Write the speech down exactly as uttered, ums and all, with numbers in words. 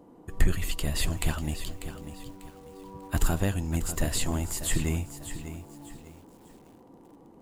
de purification karmique à travers une méditation intitulée